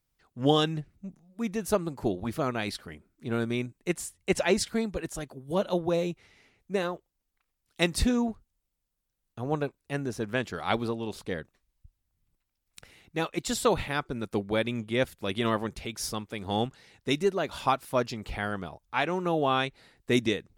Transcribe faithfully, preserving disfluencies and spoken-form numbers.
One, we did something cool. We found ice cream. You know what I mean? It's it's ice cream, but it's like, what a way. Now, and two, I want to end this adventure. I was a little scared. Now, it just so happened that the wedding gift, like, you know, everyone takes something home. They did like hot fudge and caramel. I don't know why they did.